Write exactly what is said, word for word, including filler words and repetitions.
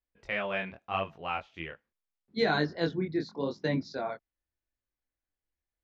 tail end of last year? Yeah, as, as we disclose, thanks, uh,